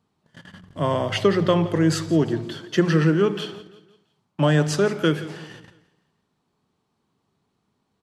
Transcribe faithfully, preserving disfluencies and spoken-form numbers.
Что же там происходит? Чем же живет моя церковь?